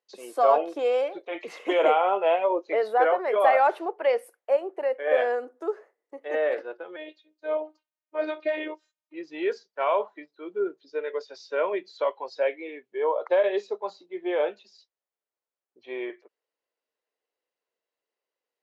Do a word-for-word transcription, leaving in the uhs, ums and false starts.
Sim, Só então, que... tu tem que esperar, né? Ou tem que exatamente, esperar o sai ótimo preço. Entretanto... É, é, exatamente. Então, mas ok, eu fiz isso e tal, fiz tudo, fiz a negociação e tu só consegue ver... Até esse eu consegui ver antes de...